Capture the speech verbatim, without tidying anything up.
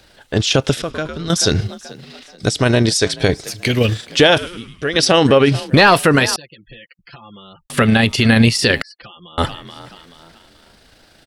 and shut the fuck up and listen. That's my ninety-six pick. It's a good one. Jeff, bring us home, Bubby. Now for my second pick, comma, from nineteen ninety-six, comma, comma.